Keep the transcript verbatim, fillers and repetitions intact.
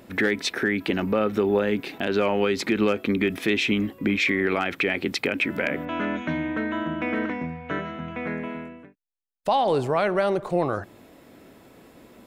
Drake's Creek and above the lake. As always, good luck and good fishing. Be sure your life jacket's got your back. Fall is right around the corner.